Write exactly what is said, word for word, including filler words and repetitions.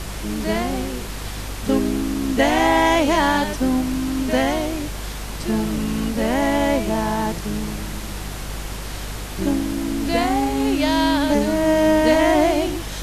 tumdeya tumde tumdeya tum tumdeya